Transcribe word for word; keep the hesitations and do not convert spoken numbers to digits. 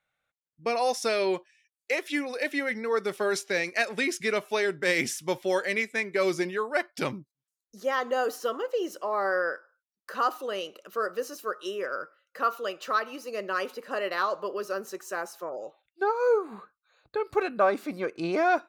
But also, if you if you ignore the first thing, at least get a flared base before anything goes in your rectum. Yeah, no, some of these are cufflink for this is for ear. Cufflink tried using a knife to cut it out, but was unsuccessful. No, don't put a knife in your ear.